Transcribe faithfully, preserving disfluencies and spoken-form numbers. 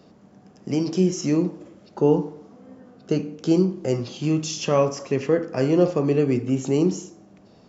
Lim Kay Siu Ko Teck Kin and Hugh Charles Clifford are you not familiar with these names